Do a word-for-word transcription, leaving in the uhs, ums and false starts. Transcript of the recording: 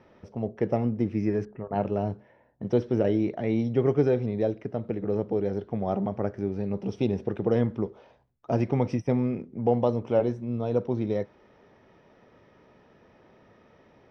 es como qué tan difícil es clonarla. Entonces, pues ahí, ahí yo creo que se definiría el qué tan peligrosa podría ser como arma para que se use en otros fines. Porque, por ejemplo, así como existen bombas nucleares, no hay la posibilidad